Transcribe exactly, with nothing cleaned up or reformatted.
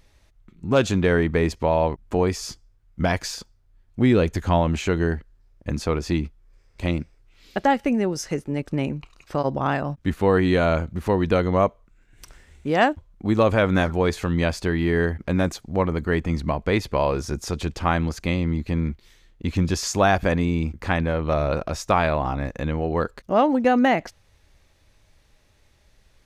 legendary baseball voice, Max. We like to call him Sugar, and so does he, Kane. I think that was his nickname for a while. Before he, uh, before we dug him up. Yeah. We love having that voice from yesteryear, and that's one of the great things about baseball is it's such a timeless game. You can, you can just slap any kind of uh, a style on it, and it will work. Well, we got Max.